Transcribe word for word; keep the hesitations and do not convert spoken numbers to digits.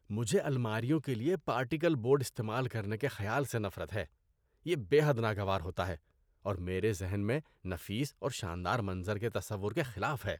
مجھے الماریوں کے لیے پارٹیکل بورڈ استعمال کرنے کے خیال سے نفرت ہے۔ یہ بے حد ناگوار ہوتا ہے اور میرے ذہن میں نفیس اور شاندار منظر کے تصور کے خلاف ہے۔